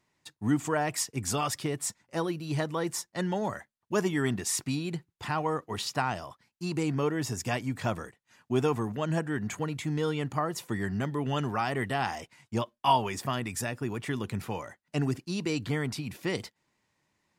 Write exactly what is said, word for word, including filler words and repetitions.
Roof racks, exhaust kits, L E D headlights, and more. Whether you're into speed, power, or style, eBay Motors has got you covered. With over one hundred twenty-two million parts for your number one ride or die, you'll always find exactly what you're looking for. And with eBay Guaranteed Fit,